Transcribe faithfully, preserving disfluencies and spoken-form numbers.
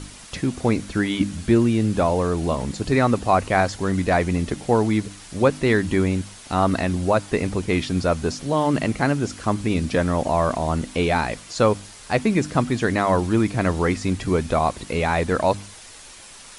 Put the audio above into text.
two point three billion dollars loan. So today on the podcast, we're going to be diving into CoreWeave, what they are doing, um, and what the implications of this loan and kind of this company in general are on A I. So I think as companies right now are really kind of racing to adopt A I, they're also